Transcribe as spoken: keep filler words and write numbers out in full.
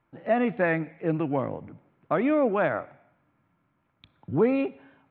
anything in the world. Are you aware? We